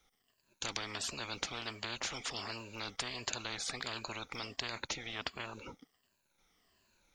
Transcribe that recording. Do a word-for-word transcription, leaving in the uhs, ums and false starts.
Dabei müssen eventuell im Bildschirm vorhandene Deinterlacing-Algorithmen deaktiviert werden.